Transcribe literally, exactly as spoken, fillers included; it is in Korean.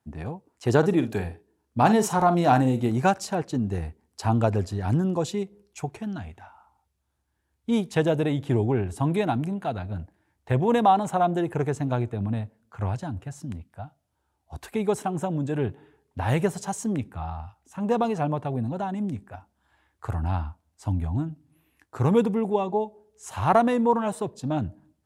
인데요. 제자들이 이르되 만일 사람이 아내에게 이같이 할진대 장가들지 않는 것이 좋겠나이다. 이 제자들의 이 기록을 성경에 남긴 까닭은 대부분의 많은 사람들이 그렇게 생각하기 때문에 그러하지 않겠습니까? 어떻게 이것을 항상 문제를 나에게서 찾습니까? 상대방이 잘못하고 있는 것 아닙니까? 그러나 성경은 그럼에도 불구하고 사람의 음모는 할 수 없지만